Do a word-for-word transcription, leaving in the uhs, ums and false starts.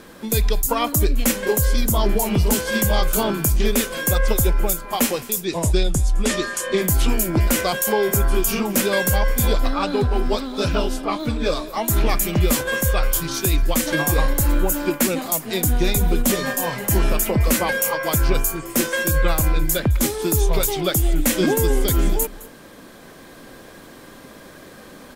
make a profit. Don't see my ones, don't see my guns. Get it? Now tell your friends, Papa hit it, uh. then split it in two. As I flow with the Junior Mafia, I don't know what the hell's stopping ya. I'm clocking ya, Versace shade watching ya. Once you grin, I'm in game again. Uh. First I talk about how I dress and fix and diamond necklaces, stretch Lexus is the sexy.